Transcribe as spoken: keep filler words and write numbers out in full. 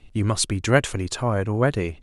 You must be dreadfully tired already.